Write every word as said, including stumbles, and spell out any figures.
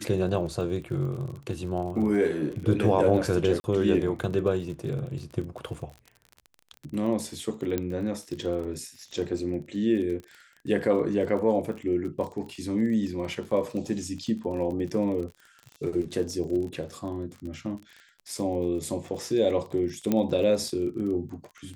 L'année dernière, on savait que euh, quasiment euh, Ouais, deux l'année tours avant que dernière, ça c'était allait déjà être eux, il n'y plié. avait aucun débat, ils étaient, euh, ils étaient beaucoup trop forts. Non, non, c'est sûr que l'année dernière, c'était déjà, c'était déjà quasiment plié. Il n'y a qu'à, il y a qu'à voir en fait le, le parcours qu'ils ont eu. Ils ont à chaque fois affronté les équipes en leur mettant euh, euh, quatre zéro, quatre un et tout machin, sans, euh, sans forcer. Alors que justement, Dallas, euh, eux, ont beaucoup plus